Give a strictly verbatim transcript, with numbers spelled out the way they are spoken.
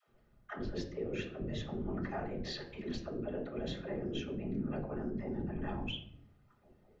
Els estius també són molt càlids i les temperatures freguen sovint la quarantena de graus.